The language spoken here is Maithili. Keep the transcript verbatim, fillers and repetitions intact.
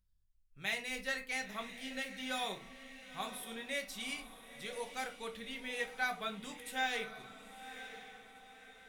मैनेजरकेँ धमकी नहि दियौ। हम सुनने छी जे ओकर कोठरीमे एकटा बन्दूक छैक।